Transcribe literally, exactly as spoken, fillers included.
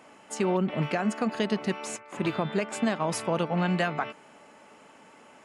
und ganz konkrete Tipps für die komplexen Herausforderungen der Wachstum.